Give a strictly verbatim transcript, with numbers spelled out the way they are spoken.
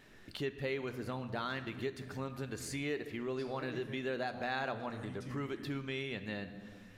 The kid paid with his own dime to get to Clemson to see it. If he really wanted to be there that bad, I wanted him to prove it to me. And then